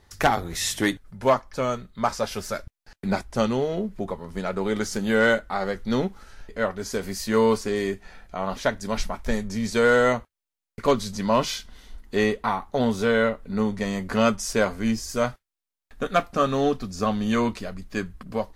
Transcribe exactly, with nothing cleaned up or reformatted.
Carey Street, Brockton, Massachusetts. N'attendons pour qu'on vienne adorer le Seigneur avec nous. Heure de service, c'est euh, chaque dimanche matin, dix heures, école du dimanche. Et à onze heures, nous gagnons un grand service. Donc, n'attendons tous les amis qui habitent